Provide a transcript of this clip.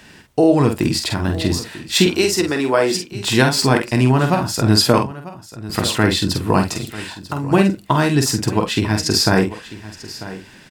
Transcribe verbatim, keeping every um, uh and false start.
all of these challenges. She is in many ways just like any one of us and has felt frustrations of writing. And when I listen to what she has to say,